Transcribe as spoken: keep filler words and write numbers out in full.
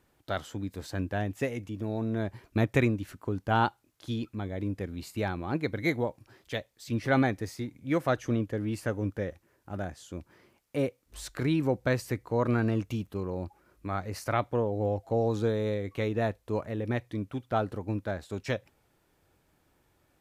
dar subito sentenze e di non mettere in difficoltà chi magari intervistiamo, anche perché, cioè, sinceramente, se io faccio un'intervista con te adesso e scrivo peste e corna nel titolo, ma estrapolo cose che hai detto e le metto in tutt'altro contesto, cioè